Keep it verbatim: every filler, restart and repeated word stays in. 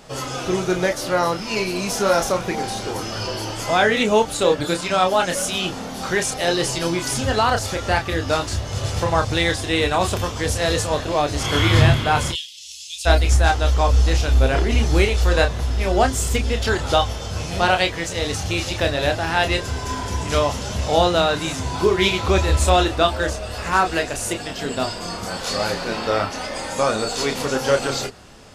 through the next round, he, he still has something in store. Well, I really hope so, because, you know, I want to see Chris Ellis. You know, we've seen a lot of spectacular dunks from our players today, and also from Chris Ellis all throughout his career and last year starting slam dunk competition. But I'm really waiting for that, you know, one signature dunk para kay Chris Ellis. K G Canaleta had it. You know, all uh, these good, really good and solid dunkers have like a signature dunk. That's right, and uh, well, let's wait for the judges.